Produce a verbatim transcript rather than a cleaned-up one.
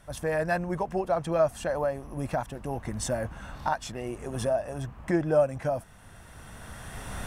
And then we got brought down to earth straight away the week after at Dorking, so actually it was a, it was a good learning curve.